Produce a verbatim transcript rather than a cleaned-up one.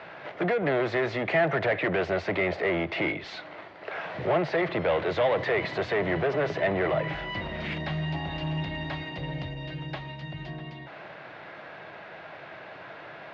The good news is you can protect your business against A E Ts. One safety belt is all it takes to save your business and your life.